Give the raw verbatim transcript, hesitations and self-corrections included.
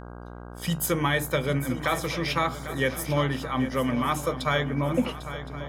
Vizemeisterin im klassischen Schach, jetzt neulich am German Master teilgenommen.